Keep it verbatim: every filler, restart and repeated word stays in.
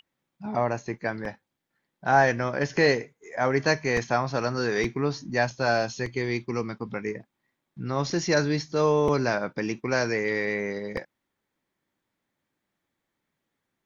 Ahora sí cambia. Ay, no, es que ahorita que estábamos hablando de vehículos, ya hasta sé qué vehículo me compraría. No sé si has visto la película de